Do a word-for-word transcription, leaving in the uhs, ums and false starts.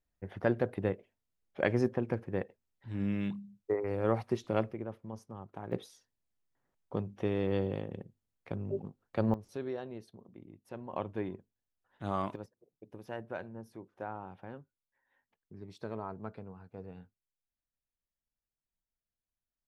في تالتة ابتدائي، في أجازة تالتة ابتدائي. مم. آه، رحت اشتغلت كده في مصنع بتاع لبس. كنت آه، كان كان منصبي يعني اسمه بيتسمى أرضية. كنت اه. بس كنت بساعد بقى الناس وبتاع، فاهم، اللي بيشتغلوا على المكن وهكذا يعني.